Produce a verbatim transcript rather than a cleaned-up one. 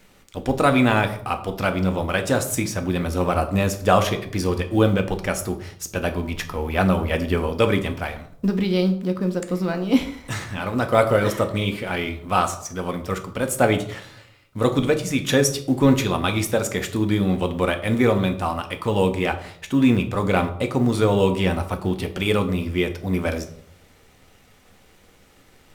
O potravinách a potravinovom reťazci sa budeme zhovárať dnes v ďalšej epizóde ú em bé podcastu s pedagogičkou Janou Jaďuďovou. Dobrý deň prajem. Dobrý deň, ďakujem za pozvanie. A rovnako ako aj ostatných, aj vás si dovolím trošku predstaviť. V roku dvetisícšesť ukončila magisterské štúdium v odbore environmentálna ekológia, študijný program ekomuzeológia na Fakulte prírodných vied univerzity.